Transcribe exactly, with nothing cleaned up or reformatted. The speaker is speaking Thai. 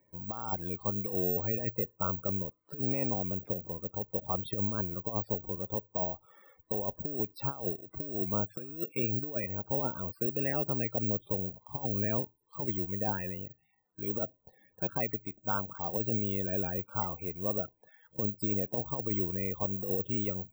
บ้านหรือคอนโดให้ได้เสร็จตามกำหนดซึ่งแน่นอนมันส่งผลกระทบต่อความเชื่อมั่นแล้วก็ส่งผลกระทบต่อตัวผู้เช่าผู้มาซื้อเองด้วยนะครับเพราะว่าเอาซื้อไปแล้วทำไมกำหนดส่งห้องแล้วเข้าไปอยู่ไม่ได้อะไรเงี้ยหรือแบบถ้าใครไปติดตามข่าวก็จะมีหลายๆข่าวเห็นว่าแบบคนจีนเนี่ยต้องเข้าไปอยู่ในคอนโดที่ยัง